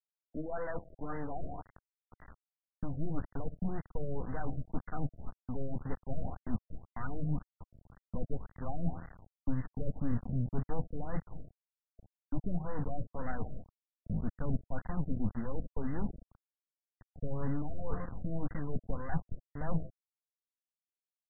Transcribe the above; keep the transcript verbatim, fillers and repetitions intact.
what else is going on. Jesus, let's move for guys who could come there into the floor and find that the strong, who's getting the whole life. You can hold that for like the thirty seconds, it will be out for you. So now you can go for left leg.